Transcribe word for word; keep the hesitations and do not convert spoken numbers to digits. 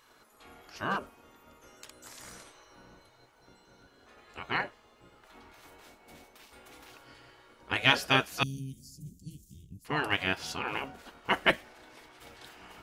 Sure. Okay. I guess that's uh, form, I guess. I don't know. Alright.